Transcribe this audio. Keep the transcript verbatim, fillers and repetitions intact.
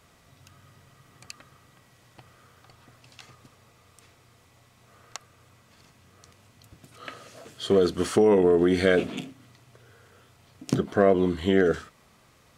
So as before, where we had the problem here